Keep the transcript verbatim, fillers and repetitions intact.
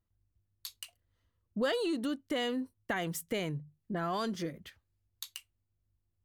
When you do ten times ten na one hundred.